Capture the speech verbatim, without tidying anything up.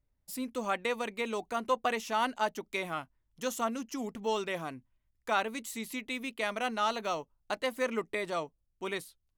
ਅਸੀਂ ਤੁਹਾਡੇ ਵਰਗੇ ਲੋਕਾਂ ਤੋਂ ਪਰੇਸ਼ਾਨ ਆ ਚੁੱਕੇ ਹਾਂ ਜੋ ਸਾਨੂੰ ਝੂਠ ਬੋਲਦੇ ਹਨ। ਘਰ ਵਿੱਚ ਸੀ ਸੀ ਟੀ ਵੀ ਕੈਮਰਾ ਨਾ ਲਗਾਓ ਅਤੇ ਫਿਰ ਲੁੱਟੇ ਜਾਓ ਪੁਲਿਸ